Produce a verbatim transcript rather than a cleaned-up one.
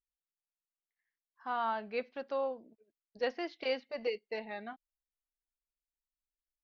हाँ गिफ्ट तो जैसे स्टेज पे देते हैं ना।